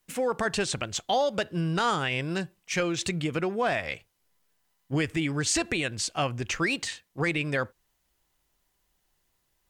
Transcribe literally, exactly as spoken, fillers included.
for participants. All but nine chose to give it away, with the recipients of the treat rating their